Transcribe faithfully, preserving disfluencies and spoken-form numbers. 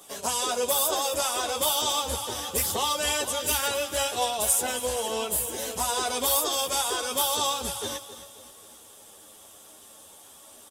ارباب ارباب میخوام تو قلب آسمون ارباب ارباب